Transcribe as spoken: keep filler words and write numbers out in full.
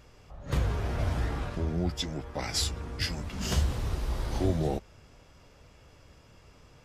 Um último passo juntos rumo ao